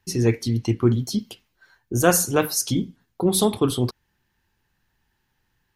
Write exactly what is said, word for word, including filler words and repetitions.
ses activités politiques, Zaslavski concentre son travail